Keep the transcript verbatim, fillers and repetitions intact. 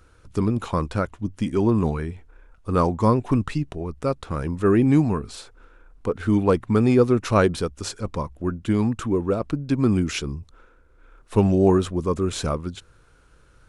them in contact with the Illinois and Algonquin people at that time very numerous, but who, like many other tribes at this epoch, were doomed to a rapid diminution from wars with other savage